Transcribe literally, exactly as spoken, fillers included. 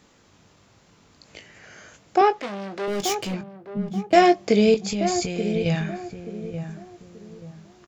Папины дочки пятьдесят третья серия.